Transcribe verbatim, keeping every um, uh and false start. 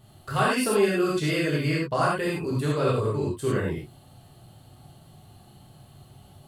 ఖాళీ సమయంలో చేయగలిగే పార్ట్ టైం ఉద్యోగాల కొరకు చూడండి.